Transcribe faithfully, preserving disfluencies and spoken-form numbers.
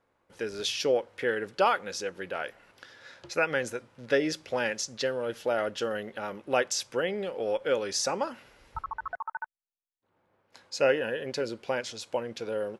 There's a short period of darkness every day. So that means that these plants generally flower during um, late spring or early summer. So, you know, in terms of plants responding to their